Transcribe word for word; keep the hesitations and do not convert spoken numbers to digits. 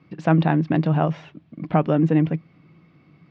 sometimes mental health problems and implications